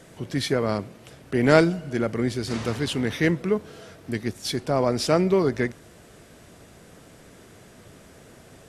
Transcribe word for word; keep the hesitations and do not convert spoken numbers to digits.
Justicia penal de la provincia de Santa Fe es un ejemplo de que se está avanzando, de que hay